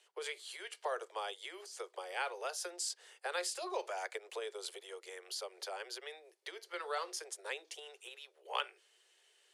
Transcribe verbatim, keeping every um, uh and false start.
was a huge part of my youth, of my adolescence, and I still go back and play those video games sometimes. I mean, dude's been around since nineteen eighty-one.